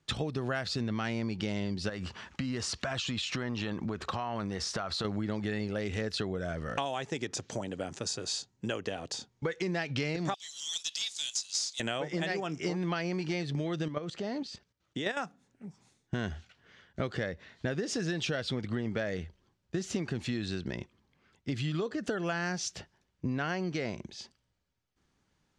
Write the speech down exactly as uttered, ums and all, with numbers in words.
told the refs in the Miami games, like, be especially stringent with calling this stuff so we don't get any late hits or whatever? Oh, I think it's a point of emphasis, no doubt. But in that game, probably more in the defenses, you know, in, Anyone, that, in Miami games more than most games. Yeah. Huh. Okay. Now this is interesting with Green Bay. This team confuses me. If you look at their last nine games,